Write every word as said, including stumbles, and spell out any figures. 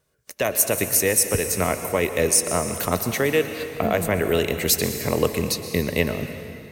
that stuff exists, but it's not quite as um, concentrated. Mm-hmm. I find it really interesting to kind of look into in, in on.